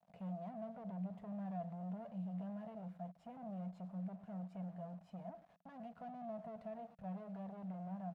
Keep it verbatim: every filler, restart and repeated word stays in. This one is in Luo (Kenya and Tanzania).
Kenya nobedo gi tuo mar adundo e higa mar eluf achiel mia ochiko gi prauchiel gauchiel, ma gikone notho tarik prariyo gariyo dwe mar